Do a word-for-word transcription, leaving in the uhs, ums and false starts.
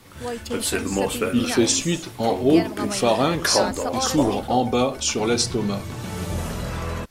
Il fait suite en haut au pharynx et s'ouvre en bas sur l'estomac.